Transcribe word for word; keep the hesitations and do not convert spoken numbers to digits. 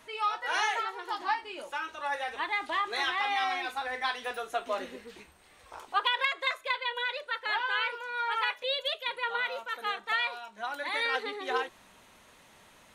दियो तो सब धइ दियो शांत रह जा। अरे बाप रे नया कन्या मनिया सब है गाड़ी गजल सब करे ओकर दस के बीमारी पकड़ता है ओकर टीबी के बीमारी पकड़ता है ध्यान लेके बीपी हाई